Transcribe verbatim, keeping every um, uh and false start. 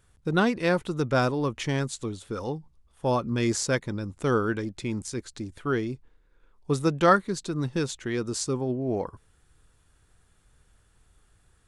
The night after the Battle of Chancellorsville, fought May second and third, eighteen sixty-three, was the darkest in the history of the Civil War.